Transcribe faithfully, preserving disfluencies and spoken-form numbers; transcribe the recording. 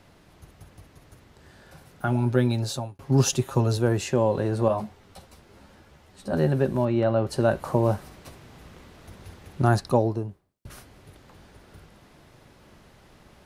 I'm going to bring in some rusty colours very shortly as well. Just add in a bit more yellow to that colour. Nice golden.